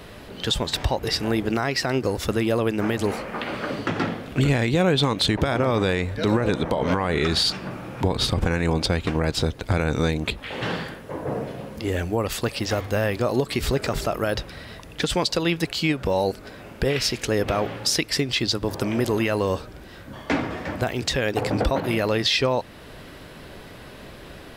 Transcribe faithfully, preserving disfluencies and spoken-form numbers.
Just wants to pot this and leave a nice angle for the yellow in the middle. Yeah, yellows aren't too bad, are they? The red at the bottom right is what's stopping anyone taking reds, I, I don't think. Yeah, what a flick he's had there. He got a lucky flick off that red. Just wants to leave the cue ball basically about six inches above the middle yellow. That in turn, he can pot the yellow. He's short.